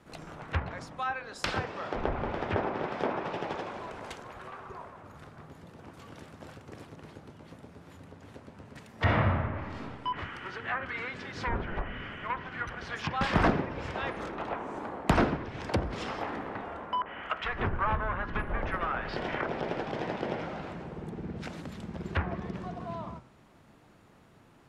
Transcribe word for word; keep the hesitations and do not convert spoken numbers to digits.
I spotted a sniper. Enemy AT soldier, north of your position. Enemy sniper. Objective Bravo has been neutralized.